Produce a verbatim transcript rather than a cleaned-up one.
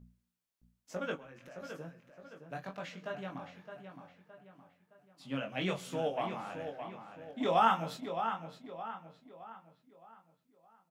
Sapete qual è il test? La capacità di amare. Signore, ma io so amare. Io amo, io amo, io amo, io amo, io amo, io amo.